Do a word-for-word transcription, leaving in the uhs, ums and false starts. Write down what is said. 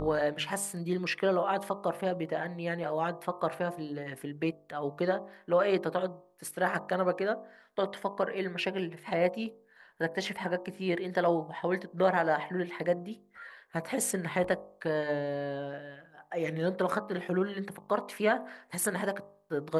ومش حاسس ان دي المشكله لو قاعد تفكر فيها بتأني يعني، او قاعد تفكر فيها في ال- في البيت او كده، اللي هو ايه، انت تقعد تستريح على الكنبه كده، تقعد تفكر ايه المشاكل اللي في حياتي، هتكتشف حاجات كتير. انت لو حاولت تدور على حلول الحاجات دي هتحس ان حياتك آه، يعني لو انت لو خدت الحلول اللي انت فكرت فيها، تحس ان حياتك اتغيرت